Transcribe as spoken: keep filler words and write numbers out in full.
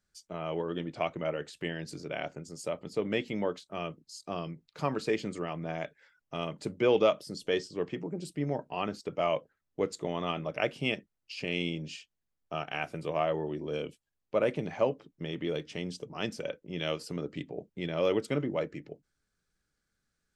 uh, where we're going to be talking about our experiences at Athens and stuff. And so making more uh, um, conversations around that uh, to build up some spaces where people can just be more honest about what's going on. Like I can't change uh, Athens, Ohio, where we live, but I can help maybe like change the mindset, you know, some of the people, you know, like it's going to be white people.